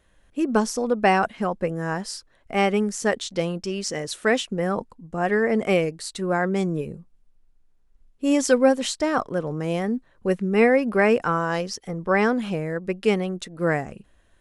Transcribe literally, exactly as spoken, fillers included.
He bustled about helping us, adding such dainties as fresh milk, butter, and eggs to our menu. He is a rather stout little man, with merry gray eyes and brown hair beginning to gray.